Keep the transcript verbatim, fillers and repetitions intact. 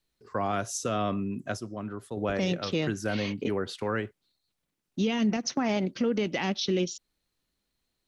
across um, as a wonderful way Thank of you. presenting your story. Yeah, and that's why I included actually